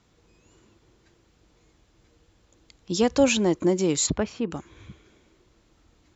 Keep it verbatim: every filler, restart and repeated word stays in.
я тоже на это надеюсь спасибо